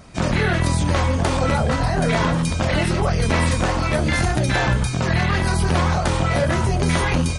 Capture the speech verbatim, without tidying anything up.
You're just walking all about one area. And it's what you're missing, but you know he's having fun. Your neighbor goes without. Everything is free.